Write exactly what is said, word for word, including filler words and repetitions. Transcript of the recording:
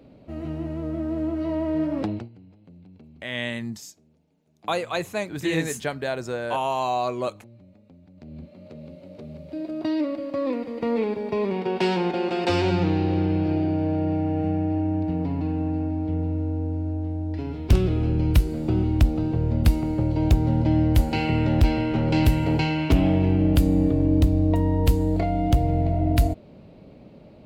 And I, I think it was the thing that jumped out as a oh look.